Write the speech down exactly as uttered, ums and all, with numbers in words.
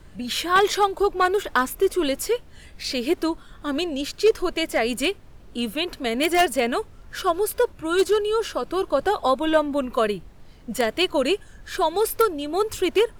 বিশাল সংখ্যক মানুষ আসতে চলেছে, সেহেতু আমি নিশ্চিত হতে চাই যে ইভেন্ট ম্যানেজার যেন সমস্ত প্রয়োজনীয় সতর্কতা অবলম্বন করে, যাতে করে সমস্ত নিমন্ত্রিতের